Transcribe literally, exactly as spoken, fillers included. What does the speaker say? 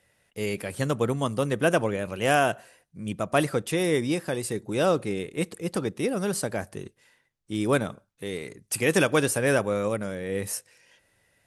eh, canjeando por un montón de plata, porque en realidad mi papá le dijo, che, vieja, le dice, cuidado que esto, esto que te dieron no lo sacaste. Y bueno, eh, si querés te la cuento esa anécdota, porque bueno, es.